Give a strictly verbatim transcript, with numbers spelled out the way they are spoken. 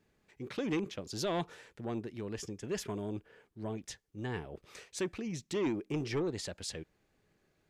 including, chances are, the one that you're listening to this one on right now. So please do enjoy this episode.